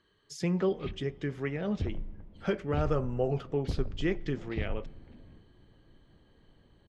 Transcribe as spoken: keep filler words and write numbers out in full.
single objective reality, but rather multiple subjective realities.